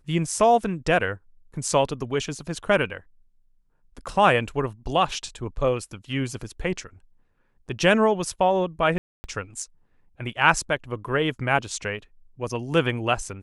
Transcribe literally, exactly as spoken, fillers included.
The insolvent debtor consulted the wishes of his creditor. The client would have blushed to oppose the views of his patron. The general was followed by his patrons, and the aspect of a grave magistrate was a living lesson